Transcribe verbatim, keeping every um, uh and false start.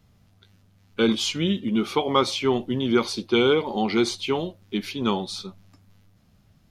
Elle suit une formation universitaire en gestion et finance.